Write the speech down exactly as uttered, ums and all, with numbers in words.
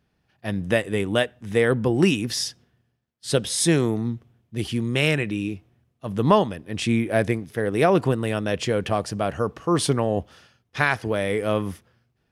And that they let their beliefs subsume the humanity of the moment. And she, I think fairly eloquently on that show, talks about her personal pathway of